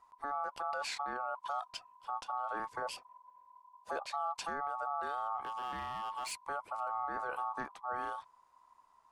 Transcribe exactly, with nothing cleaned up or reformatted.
When the conditioner pot containers that you turn in the name of the spectrum with it, it will